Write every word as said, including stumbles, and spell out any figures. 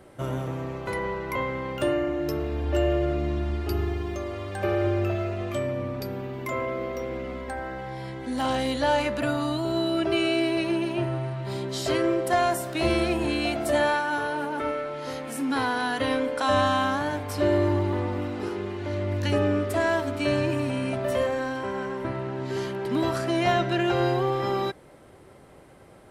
Lai bruni, shinta spita, zmaren qatu, qinta gdita, dmukh ya bruni.